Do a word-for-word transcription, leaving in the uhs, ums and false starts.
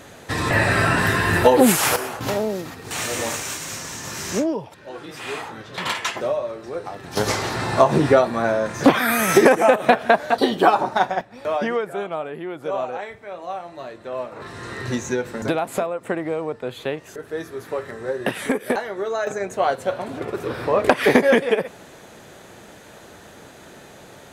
Oh. Whoa. Oh, he's different. Dog, what? Oh, he got my ass. he got my, he got my dog, He, he was in on it. He was dog, in on it. I ain't gonna lie. I'm like, dog. He's different. Did I sell it pretty good with the shakes? Your face was fucking ready. I didn't realize it until I took. I'm like, what the fuck?